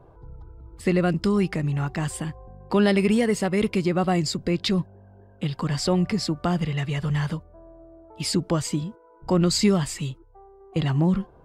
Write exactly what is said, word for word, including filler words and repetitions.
Se levantó y caminó a casa, con la alegría de saber que llevaba en su pecho el corazón que su padre le había donado. Y supo así, conoció así, el amor